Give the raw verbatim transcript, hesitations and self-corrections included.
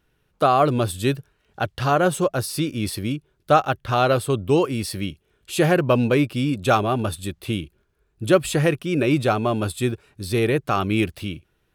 تاڑ مسجد اٹھارہ سو اسی عیسوی تا اٹھارہ سو دو عیسوی شہر بمبئی کی جامع مسجد تھی جب شہر کی نئی جامع مسجد زیرِ تعمیر تھی.